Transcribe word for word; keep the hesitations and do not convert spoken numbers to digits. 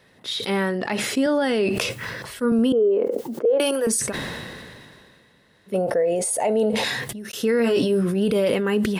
And I feel like, for me, dating this guy, Grace, I mean, you hear it, you read it, it might be